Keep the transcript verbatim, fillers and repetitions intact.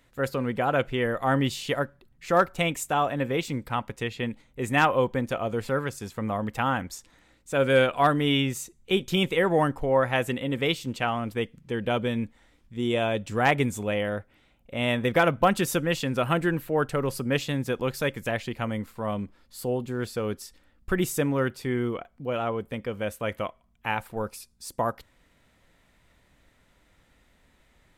First one we got up here, Army's Shark, Shark Tank style innovation competition is now open to other services, from the Army Times. So the Army's eighteenth Airborne Corps has an innovation challenge they, they're dubbing the uh, Dragon's Lair. And they've got a bunch of submissions, one hundred four total submissions. It looks like it's actually coming from soldiers, so it's pretty similar to what I would think of as like the AFWERX Spark.